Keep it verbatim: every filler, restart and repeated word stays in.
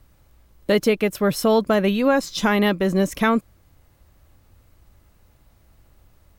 The tickets were sold by the U S China Business Council.